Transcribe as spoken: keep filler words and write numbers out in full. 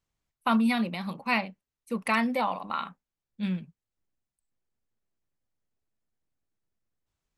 放冰箱里面很快就干掉了嘛。嗯。